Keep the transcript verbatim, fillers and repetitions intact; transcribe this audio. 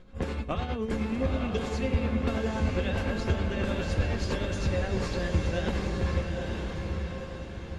A un mundo sin palabras donde los besos se ausentan.